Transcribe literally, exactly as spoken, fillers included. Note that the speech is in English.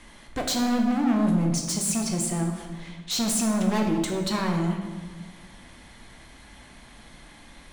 But she made no movement to seat herself. She seemed ready to retire.